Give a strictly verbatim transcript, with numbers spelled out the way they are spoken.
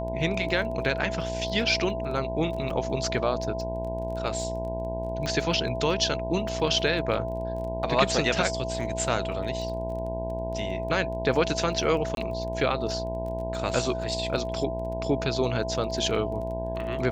hingegangen und der hat einfach vier Stunden lang unten auf uns gewartet. Krass. Du musst dir vorstellen, in Deutschland unvorstellbar. Aber warte mal, ihr habt das trotzdem gezahlt, oder nicht? Die... Nein, der wollte zwanzig Euro von uns, für alles. Krass, also, richtig. Also pro, pro Person halt zwanzig Euro. Mhm. Und wir